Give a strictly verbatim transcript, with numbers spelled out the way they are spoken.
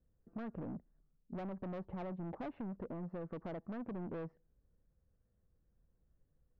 marketing. One of the most challenging questions to answer for product marketing is,